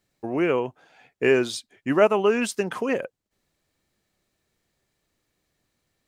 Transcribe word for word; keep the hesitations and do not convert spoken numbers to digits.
will is you rather lose than quit.